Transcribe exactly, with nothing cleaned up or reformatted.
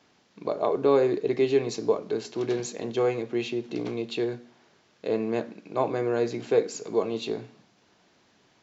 but outdoor education is about the students enjoying appreciating nature and not memorising facts about nature